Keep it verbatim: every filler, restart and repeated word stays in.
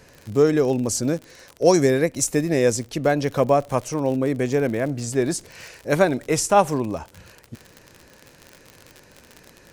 böyle olmasını oy vererek istedi ne yazık ki. Bence kabahat patron olmayı beceremeyen bizleriz. Efendim estağfurullah.